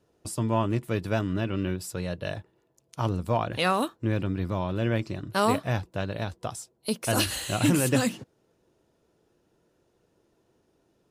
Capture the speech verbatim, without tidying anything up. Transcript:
Som vanligt varit vänner och nu så är det allvar. Ja. Nu är de rivaler verkligen. Ja. Det är äta eller ätas. Exakt. Eller, ja, eller det,